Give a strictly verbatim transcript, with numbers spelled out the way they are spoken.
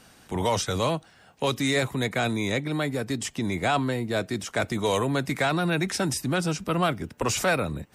υπουργός εδώ, ότι έχουν κάνει έγκλημα γιατί τους κυνηγάμε, γιατί τους κατηγορούμε. Τι κάνανε, ρίξαν τις τιμές στα σούπερ μάρκετ. Προσφέρανε.